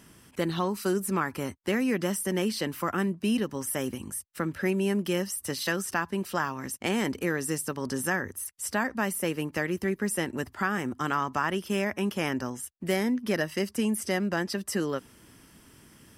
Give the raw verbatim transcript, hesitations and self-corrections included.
Then Whole Foods Market. They're your destination for unbeatable savings. From premium gifts to show-stopping flowers and irresistible desserts. Start by saving thirty-three percent with Prime on all body care and candles. Then get a fifteen stem bunch of tulips.